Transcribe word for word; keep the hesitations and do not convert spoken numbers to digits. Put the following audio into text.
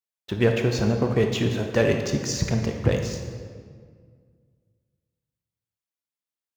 the virtuous and appropriate use of dialectics can take place.